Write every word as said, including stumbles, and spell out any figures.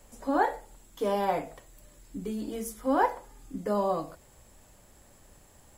For cat. D is for dog.